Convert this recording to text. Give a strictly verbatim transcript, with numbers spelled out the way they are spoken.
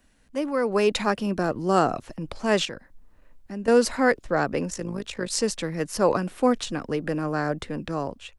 They were away talking about love and pleasure, and those heart-throbbings in which her sister had so unfortunately been allowed to indulge.